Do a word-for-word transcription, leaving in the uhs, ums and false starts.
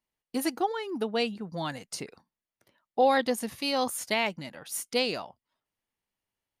Is it going the way you want it to? Or does it feel stagnant or stale?